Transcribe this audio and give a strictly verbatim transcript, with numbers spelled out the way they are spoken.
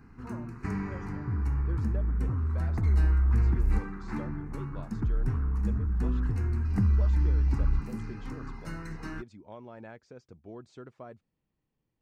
There's never been a faster or easier way to start your weight loss journey than with PlushCare. PlushCare accepts most insurance plans and gives you online access to board-certified